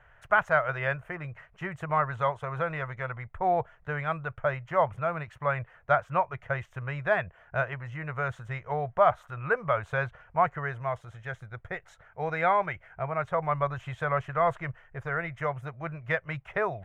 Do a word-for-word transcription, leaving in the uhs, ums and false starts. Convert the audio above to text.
Spat out at the end, feeling due to my results I was only ever going to be poor doing underpaid jobs. No one explained that's not the case to me then. Uh, it was university or bust. And Limbo says, my careers master suggested the pits or the army. And when I told my mother, she said I should ask him if there are any jobs that wouldn't get me killed.